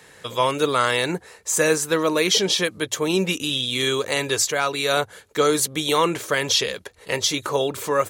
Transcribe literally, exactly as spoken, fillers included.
Von der Leyen says the relationship between the E U and Australia goes beyond friendship, and she called for a